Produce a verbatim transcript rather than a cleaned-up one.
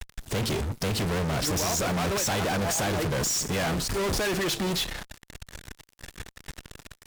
Thank you. Thank you very much. This is, I'm excited. I'm excited for this. Yeah. I'm so excited for your speech.